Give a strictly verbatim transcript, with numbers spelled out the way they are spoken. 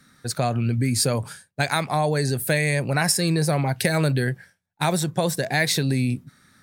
it's called them to be. So like I'm always a fan. When I seen this on my calendar, I was supposed to actually